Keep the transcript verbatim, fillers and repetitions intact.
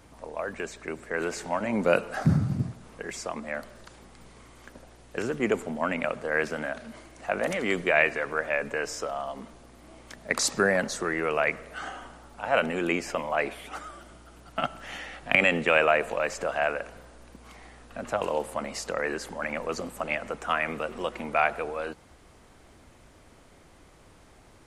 the largest group here this morning, but there's some here. It's a beautiful morning out there, isn't it? Have any of you guys ever had this um, experience where you were like, I had a new lease on life. I'm going to enjoy life while I still have it. I'll tell a little funny story this morning. It wasn't funny at the time, but looking back, it was.